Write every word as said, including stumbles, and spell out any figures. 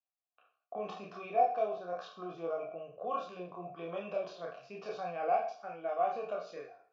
Constituirà causa d'exclusió del concurs l'incompliment dels requisits assenyalats en la base tercera.